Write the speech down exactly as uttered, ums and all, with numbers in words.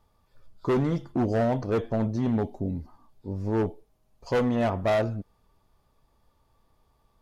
Conique ou ronde, répondit Mokoum, vos premières balles...